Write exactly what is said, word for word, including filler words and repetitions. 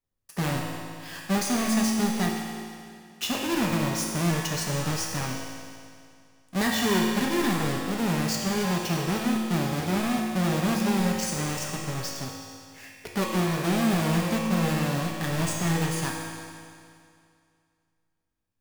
Vstaň. Musíme sa spýtať, čo urobilo s tým, čo som dostal. Našou prvoradou povinnosťou voči hodnotným ľuďom je rozvíjať svoje schopnosti. Kto ich veľmi nedokonaluje a nestáva sa